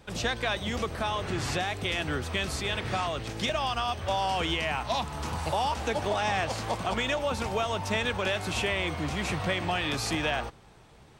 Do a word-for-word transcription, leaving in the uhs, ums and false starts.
Check out Yuba College's Zach Andrews against Siena College. Get on up. Oh, yeah. Oh. Off the glass. I mean, it wasn't well attended, but that's a shame because you should pay money to see that.